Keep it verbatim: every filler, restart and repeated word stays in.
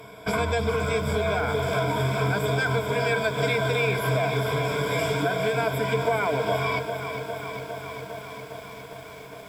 Надо грузить сюда. На судах примерно три триста на двенадцати палубах.